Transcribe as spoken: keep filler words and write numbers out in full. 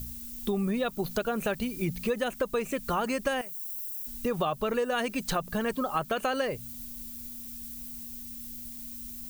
तुम्ही या पुस्तकांसाठी इतके जास्त पैसे का घेताय? ते वापरलेलं आहे की छापखान्यातून आताच आलंय?